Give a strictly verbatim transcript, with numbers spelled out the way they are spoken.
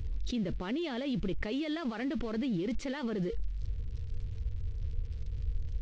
இந்த பனியால இப்படி கையெல்லாம் வறண்டு போறது எரிச்சலா வருது.